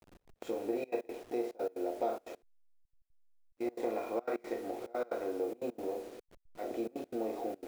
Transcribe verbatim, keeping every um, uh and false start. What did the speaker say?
sombría tristeza del Lapacho. Pienso en las varices mojadas del domingo, aquí mismo y junto